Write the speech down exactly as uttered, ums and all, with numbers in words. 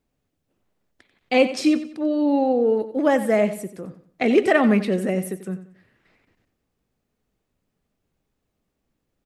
É tipo o exército. É literalmente o exército.